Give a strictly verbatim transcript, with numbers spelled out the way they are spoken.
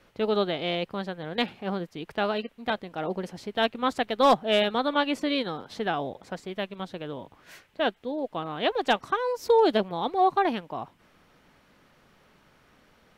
ということで、えー、クマチャンネルね、えー、本日、生田がインター店からお送りさせていただきましたけど、えー、窓マギスリーのシダをさせていただきましたけど、じゃあどうかな。山ちゃん、感想でもあんま分かれへんか。